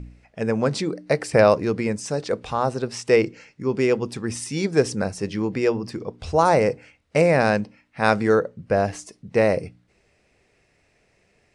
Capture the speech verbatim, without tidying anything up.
And then once you exhale, you'll be in such a positive state. You will be able to receive this message. You will be able to apply it and have your best day.